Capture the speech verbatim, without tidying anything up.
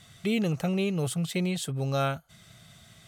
दि नोंथांनि नसुंसेनि सुबुङा